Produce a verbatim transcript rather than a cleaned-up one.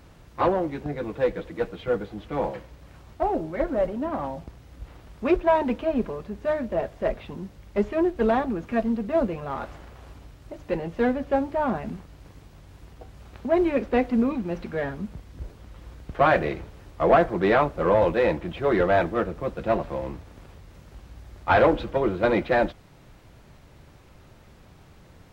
How long do you think it'll take us to get the service installed? Oh, we're ready now. We planned a cable to serve that section as soon as the land was cut into building lots. It's been in service some time. When do you expect to move, Mister Graham? Friday. My wife will be out there all day and can show your man where to put the telephone. I don't suppose there's any chance